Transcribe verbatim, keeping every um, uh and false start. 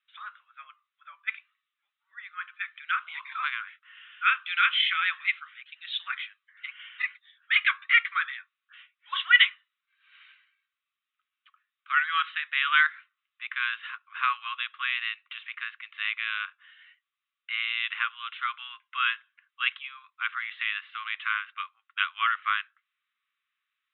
It's fine, though, without, without picking. Who are you going to pick? Do not be a coward. Not, do not shy away from making a selection. Pick, pick. Make a pick, my man. Who's winning? Part of me wants to say Baylor because how well they played and just because Gonzaga did have a little trouble. But like you, I've heard you say this so many times, but that water find